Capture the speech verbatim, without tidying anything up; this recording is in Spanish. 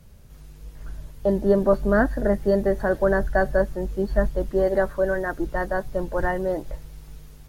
En tiempos más recientes algunas casas sencillas de piedra fueron habitadas temporalmente.